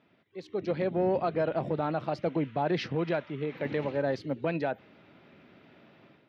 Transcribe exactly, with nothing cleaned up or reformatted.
इसको जो है वो अगर खुदा न खास्ता कोई बारिश हो जाती है, गड्ढे वगैरह इसमें बन जाते